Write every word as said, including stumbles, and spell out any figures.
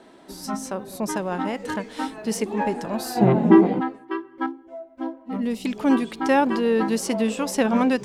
son savoir-être, de ses compétences. Le fil conducteur de, de ces deux jours, c'est vraiment de